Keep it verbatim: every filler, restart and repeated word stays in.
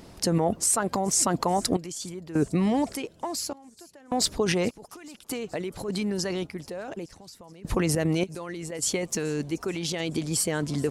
cinquante cinquante ont décidé de monter ensemble totalement ce projet pour collecter les produits de nos agriculteurs, les transformer pour les amener dans les assiettes des collégiens et des lycéens d'Île-de-France.